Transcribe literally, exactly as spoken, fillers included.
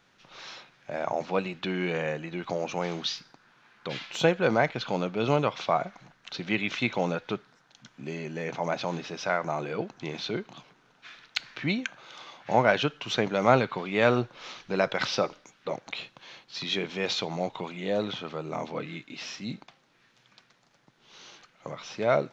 Euh, on voit les deux, euh, les deux conjoints aussi. Donc, tout simplement, qu'est-ce qu'on a besoin de refaire? C'est vérifier qu'on a toutes les, les informations nécessaires dans le haut, bien sûr. Puis, on rajoute tout simplement le courriel de la personne. Donc, si je vais sur mon courriel, je vais l'envoyer ici. Commercial,